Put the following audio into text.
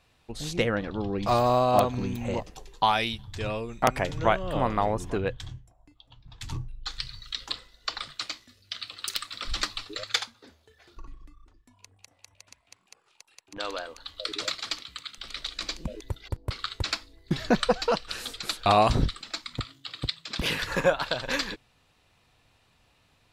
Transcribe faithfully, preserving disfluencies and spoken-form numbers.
staring at Rory's um, ugly head. I don't Okay, know. right, come on now, let's do it. Noel. Ah. uh.